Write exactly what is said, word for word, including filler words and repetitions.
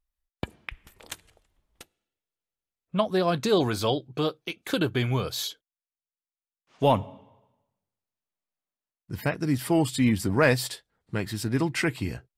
Not the ideal result, but it could have been worse. One. The fact that he's forced to use the rest makes this a little trickier.